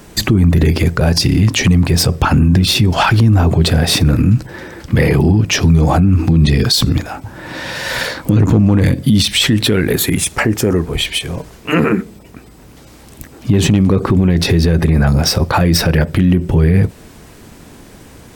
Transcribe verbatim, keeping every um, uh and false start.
그리스도인들에게까지 주님께서 반드시 확인하고자 하시는 매우 중요한 문제였습니다. 오늘 본문의 이십칠 절에서 이십팔 절을 보십시오. 예수님과 그분의 제자들이 나가서 가이사랴 빌립보에